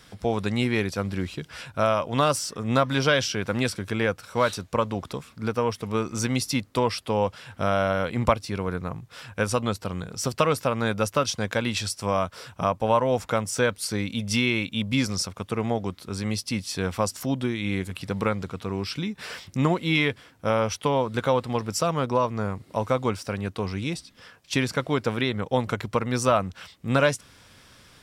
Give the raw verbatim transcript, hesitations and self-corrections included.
повода не верить Андрюхе. Uh, у нас на ближайшие там, несколько лет хватит продуктов для того, чтобы заместить то, что uh, импортировали нам. Это с одной стороны. Со второй стороны, достаточное количество uh, поваров, концепций, идей и бизнесов, которые могут заместить фастфуды и какие-то бренды, которые ушли. Ну и uh, что для кого-то может быть самое главное, алкоголь в стране тоже есть. Через какое-то время он, как и пармезан, нарастет.